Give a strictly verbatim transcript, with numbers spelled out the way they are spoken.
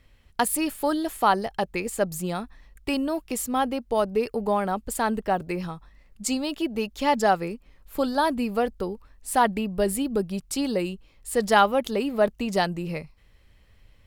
ਅਸੀਂ ਫੁੱਲ, ਫ਼ਲ ਅਤੇ ਸਬਜ਼ੀਆਂ ਤਿੰਨੋਂ ਕਿਸਮਾਂ ਦੇ ਪੌਦੇ ਉਗਾਉਣਾ ਪਸੰਦ ਕਰਦੇ ਹਾਂ ਜਿਵੇਂ ਕੀ ਦੇਖਿਆ ਜਾਵੇ ਫੁੱਲਾਂ ਦੀ ਵਰਤੋਂ ਸਾਡੀ ਬਜ਼ੀ ਬਗੀਚੀ ਲਈ ਸਜਾਵਟ ਲਈ ਵਰਤੀ ਜਾਂਦੀ ਹੈ।